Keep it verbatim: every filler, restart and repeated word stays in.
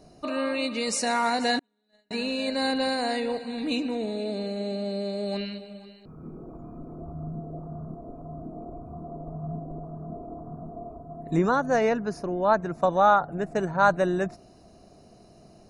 الرجس على الذين لا يؤمنون لماذا يلبس رواد الفضاء مثل هذا اللبس